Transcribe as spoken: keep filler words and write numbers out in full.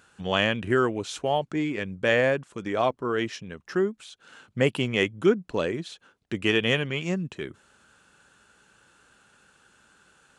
Land here was swampy and bad for the operation of troops, making a good place to get an enemy into.